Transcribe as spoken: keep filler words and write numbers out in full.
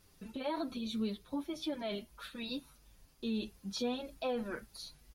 Le père des joueuses professionnelles Chris est Jane Everts.